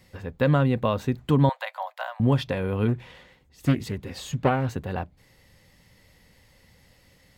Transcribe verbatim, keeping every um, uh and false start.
Ça s'est tellement bien passé, tout le monde était content, moi j'étais heureux, c'était, c'était super, c'était la